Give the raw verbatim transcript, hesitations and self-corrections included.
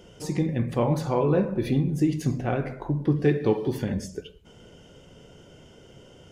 In der Empfangshalle befinden sich zum Teil gekuppelte Doppelfenster.